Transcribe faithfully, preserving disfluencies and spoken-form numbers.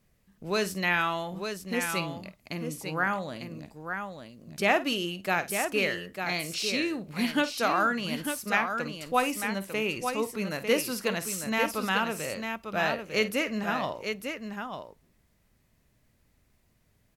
was now was hissing now and hissing growling and growling. Debbie got Debbie scared got and scared. she went and up to Arnie and smacked him twice in the face, hoping that this was going to snap him out of it. But it didn't help. It didn't help.